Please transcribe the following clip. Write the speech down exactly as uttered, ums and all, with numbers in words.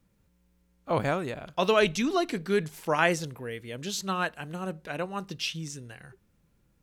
Oh, hell yeah. Although I do like a good fries and gravy. I'm just not, I'm not, a, I don't want the cheese in there.